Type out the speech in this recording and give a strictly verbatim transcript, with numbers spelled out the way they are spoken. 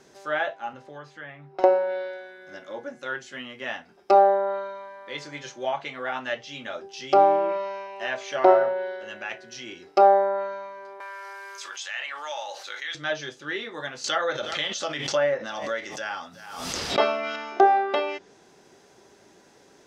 fret on the fourth string, and then open third string again. Basically just walking around that G note. G, F sharp, and then back to G. So we're just adding a roll. So here's measure three. We're going to start with a pinch. Let me play it and then I'll break it down.